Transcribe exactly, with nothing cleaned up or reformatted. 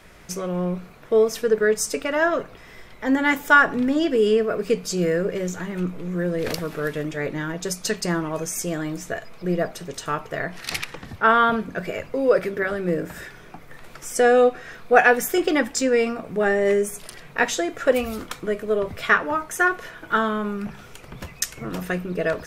little holes for the birds to get out. And then I thought maybe what we could do is, I am really overburdened right now. I just took down all the ceilings that lead up to the top there. Um, okay, ooh, I can barely move. So what I was thinking of doing was actually putting like little catwalks up. Um, I don't know if I can get out